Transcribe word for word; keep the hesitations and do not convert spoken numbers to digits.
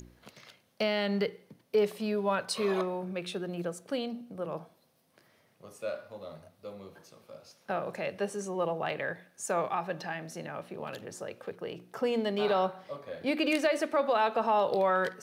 And if you want to make sure the needle's clean, a little. What's that? Hold on, don't move it so fast. Oh, okay, this is a little lighter. So oftentimes, you know, if you want to just like quickly clean the needle, ah, okay. You could use isopropyl alcohol or